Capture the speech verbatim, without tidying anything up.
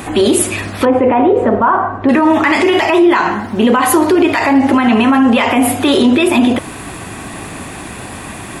Peace. First sekali sebab tudung anak tudung takkan hilang. Bila basuh tu dia takkan ke mana. Memang dia akan stay in place and kita